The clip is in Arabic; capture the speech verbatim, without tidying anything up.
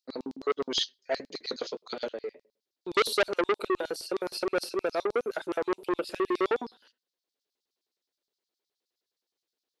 أنا برضه مش قد كده في القاهرة يعني. بص احنا ممكن نقسمها سنة سنة الأول. احنا ممكن نخلي يوم